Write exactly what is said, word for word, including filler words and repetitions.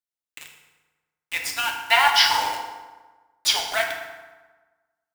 It's not natural to rec-